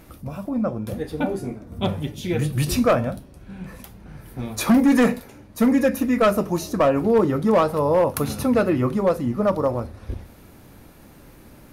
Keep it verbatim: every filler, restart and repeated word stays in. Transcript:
뭐 하고 있나 본데? 네, 지금 하고 있습니다. 아, 미치겠어. 미친 거 아니야? 어. 정규제 정규제 티비 가서 보시지 말고 여기 와서 그 시청자들 여기 와서 이거나 보라고 하세요.